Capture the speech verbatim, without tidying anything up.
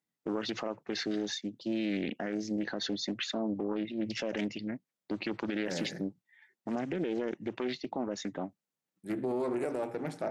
eu gosto de falar com pessoas assim que as indicações sempre são boas e diferentes, né? Do que eu poderia assistir. É. Mas beleza, depois a gente conversa então. De boa, obrigadão, até mais tarde.